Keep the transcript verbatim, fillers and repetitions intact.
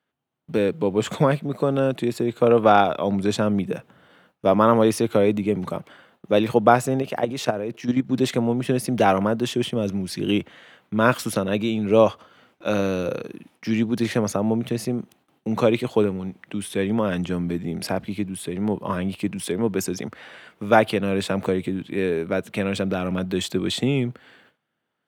به باباش کمک میکنه توی سری کارا و آموزش هم میده و منم هم یه سری کارهای دیگه میکنم. ولی خب بحث اینه که اگه شرایط جوری بودش که ما میتونستیم درآمد داشته باشیم از موسیقی، مخصوصا اگه این راه جوری بودش که مثلا ما میتونستیم اون کاری که خودمون دوست داریم رو انجام بدیم، سبکی که دوست داریم و آهنگی که دوست داریم رو بسازیم و کنارش هم کاری که و کنارش هم درآمد داشته باشیم،